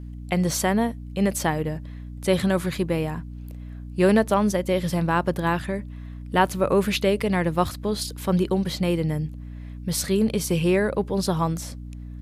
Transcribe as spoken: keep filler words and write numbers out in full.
en de Senne in het zuiden, tegenover Gibea. Jonathan zei tegen zijn wapendrager: laten we oversteken naar de wachtpost van die onbesnedenen. Misschien is de Heer op onze hand.